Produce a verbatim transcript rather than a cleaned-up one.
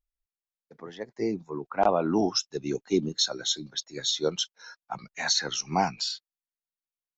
El projecte involucrava l'ús de bioquímics a les investigacions amb éssers humans.